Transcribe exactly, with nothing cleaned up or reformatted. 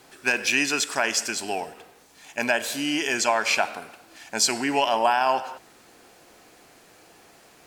that Jesus Christ is Lord and that he is our shepherd. And so we will allow